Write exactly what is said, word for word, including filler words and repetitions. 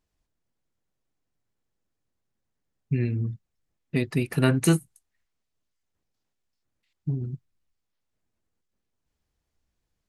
嗯，对对，可能这嗯